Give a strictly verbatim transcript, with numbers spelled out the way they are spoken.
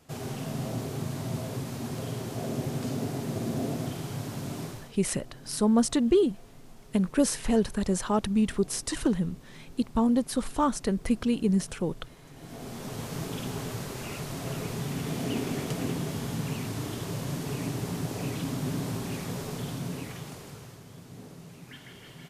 He said, "So must it be." And Chris felt that his heartbeat would stifle him. It pounded so fast and thickly in his throat.